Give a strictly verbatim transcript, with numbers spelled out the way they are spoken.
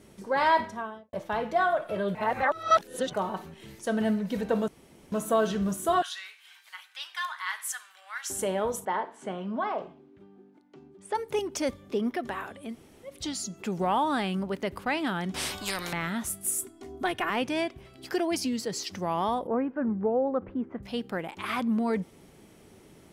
grab time. If I don't, it'll get off. So I'm gonna give it the massage, massage. And I think I'll add some more sails that same way. Something to think about, instead of just drawing with a crayon your masts like I did, you could always use a straw or even roll a piece of paper to add more